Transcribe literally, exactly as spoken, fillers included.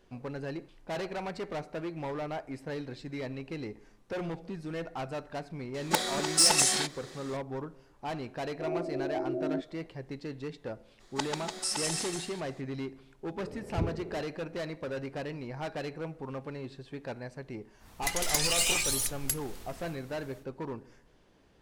संपन्न झाली। कार्यक्रमाचे प्रास्ताविक मौलाना इस्राईल रशिदी यांनी केले, तर मुफ्ती जुनेद आझाद कासमी यांनी all India Muslim personal law board आणि कार्यक्रमास येणाऱ्या आंतरराष्ट्रीय ख्यातीचे ज्येष्ठ उलेमा यांच्याविषयी माहिती दिली। उपस्थित सामाजिक कार्यकर्ते आणि पदाधिकाऱ्यांनी हा कार्यक्रम पूर्णपणे यशस्वी करण्यासाठी आपण अहोरात्र परिश्रम घेऊ असा निर्धार व्यक्त करून